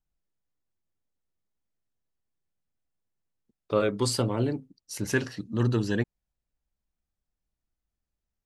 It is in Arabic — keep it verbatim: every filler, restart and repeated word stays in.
طيب بص يا معلم، سلسله لورد اوف ذا